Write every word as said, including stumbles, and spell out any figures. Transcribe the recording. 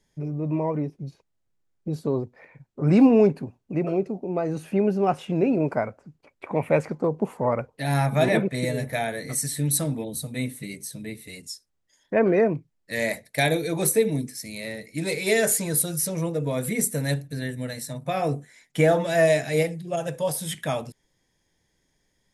do, do Maurício de de Souza. Li muito, li muito, mas os filmes eu não assisti nenhum, cara. Te confesso que eu tô por fora. Ah, vale a Nem vi pena, filme. cara. Esses filmes são bons, são bem feitos, são bem feitos. É mesmo? É, cara, eu, eu gostei muito, assim. É, e, e é assim, eu sou de São João da Boa Vista, né? Apesar de morar em São Paulo, que é uma. É, aí é do lado é Poços de Caldas.